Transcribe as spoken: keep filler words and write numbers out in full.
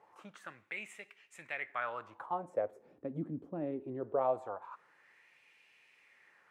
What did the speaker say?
teach some basic synthetic biology concepts that you can play in your browser.